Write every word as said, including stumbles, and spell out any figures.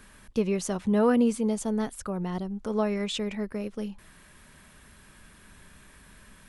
Give yourself no uneasiness on that score, madam, the lawyer assured her gravely.